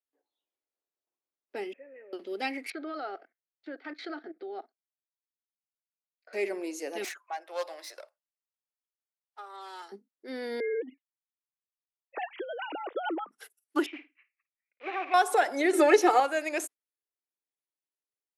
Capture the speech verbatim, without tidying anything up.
本身没有毒，但是吃多了，就是他吃了很多。可以这么理解，他吃了蛮多东西的。啊，嗯，不是，那他算你是怎么想到在那个